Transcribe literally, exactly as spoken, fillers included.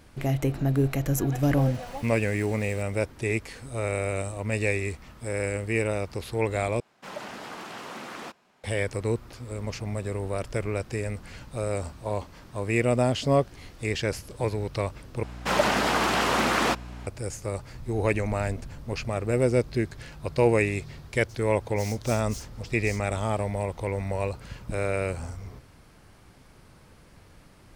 Gelték meg őket az udvaron. Nagyon jó néven vették a megyei vérellátó szolgálat. Helyet adott Mosonmagyaróvár területén a, a véradásnak, és ezt azóta ezt a jó hagyományt most már bevezettük. A tavalyi kettő alkalom után most idén már három alkalommal